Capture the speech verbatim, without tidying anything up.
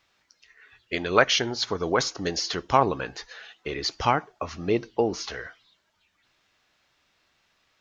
In elections for the Westminster Parliament, it is part of Mid Ulster.